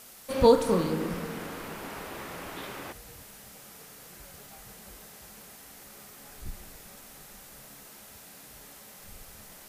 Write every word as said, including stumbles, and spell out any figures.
portfolio.